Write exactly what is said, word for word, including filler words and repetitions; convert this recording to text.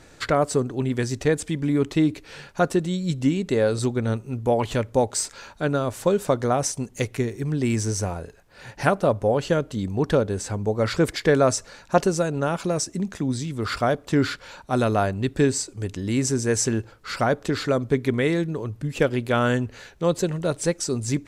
Staats- und Universitätsbibliothek hatte die Idee der sogenannten Borchert-Box, einer voll verglasten Ecke im Lesesaal. Hertha Borchert, die Mutter des Hamburger Schriftstellers, hatte seinen Nachlass inklusive Schreibtisch, allerlei Nippes mit Lesesessel, Schreibtischlampe, Gemälden und Bücherregalen neunzehnhundertsechsundsiebzig